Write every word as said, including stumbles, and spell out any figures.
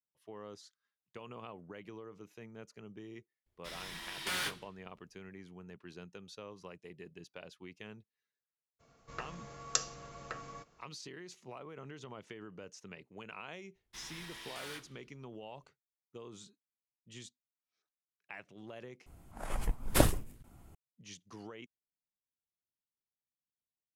for us. Don't know how regular of a thing that's going to be, but I'm happy to jump on the opportunities when they present themselves like they did this past weekend. I'm I'm serious. Flyweight unders are my favorite bets to make. When I see the flyweights making the walk, those just athletic, just great